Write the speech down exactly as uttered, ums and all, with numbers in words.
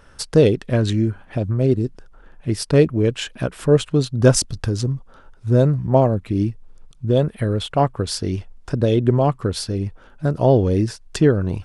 state as you have made it, a state which at first was despotism, then monarchy, then aristocracy, today democracy, and always tyranny.